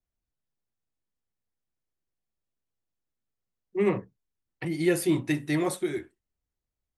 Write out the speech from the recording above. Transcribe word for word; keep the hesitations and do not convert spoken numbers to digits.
Hum. E, e, assim, tem, tem umas coisas.